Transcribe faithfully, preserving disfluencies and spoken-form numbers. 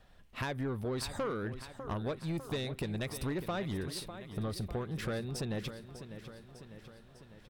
Have your voice heard on what you think in the next three to five years, the most important trends in education.